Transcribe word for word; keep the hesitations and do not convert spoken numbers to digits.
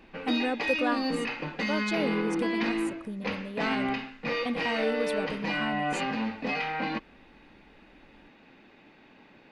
and rubbed the glass, while Jerry was giving us a cleaning in the yard, and Harry was rubbing the harness.